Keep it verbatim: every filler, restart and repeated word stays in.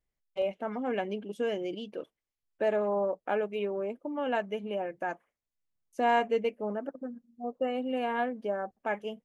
ahí estamos hablando incluso de delitos, pero a lo que yo voy es como la deslealtad. O sea, desde que una persona no te es leal, ya, ¿para qué?